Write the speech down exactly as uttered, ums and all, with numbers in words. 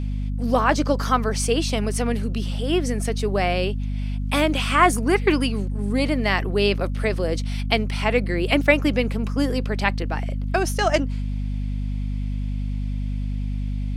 logical conversation with someone who behaves in such a way and has literally ridden that wave of privilege and pedigree and frankly been completely protected by it. Oh, still, and